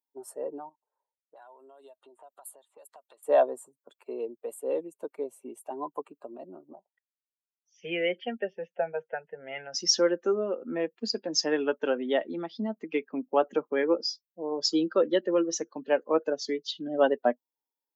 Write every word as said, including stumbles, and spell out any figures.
no sé, ¿no? Ya uno ya piensa para hacerse hasta P C a veces, porque en P C he visto que sí están un poquito menos, ¿no? Sí, de hecho en P C están bastante menos y sobre todo me puse a pensar el otro día, imagínate que con cuatro juegos o cinco ya te vuelves a comprar otra Switch nueva de pack.